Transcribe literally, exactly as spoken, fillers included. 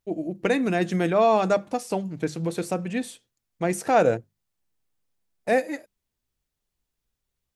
o, o prêmio, né, de melhor adaptação. Não sei se você sabe disso. Mas, cara, é, é-